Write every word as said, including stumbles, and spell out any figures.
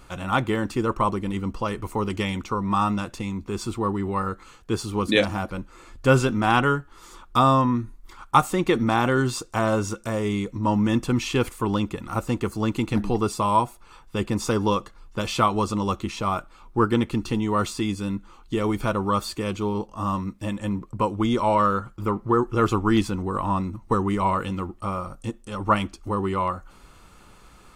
And I guarantee they're probably going to even play it before the game to remind that team, this is where we were, this is what's yeah. going to happen. Does it matter? Um, I think it matters as a momentum shift for Lincoln. I think if Lincoln can pull this off, they can say, look, that shot wasn't a lucky shot. We're going to continue our season. Yeah, we've had a rough schedule, um, and, and but we are the we're, there's a reason we're on where we are in the uh, ranked where we are.